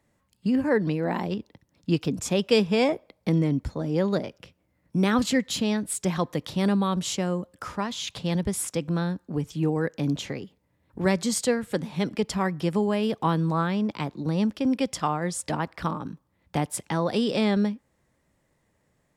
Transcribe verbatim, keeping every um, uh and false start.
You heard me right. You can take a hit and then play a lick. Now's your chance to help the Canna Mom Show crush cannabis stigma with your entry. Register for the hemp guitar giveaway online at lambkin guitars dot com. That's L A M